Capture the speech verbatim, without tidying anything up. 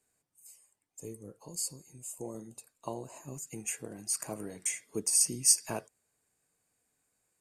They were also informed all health insurance coverage would cease at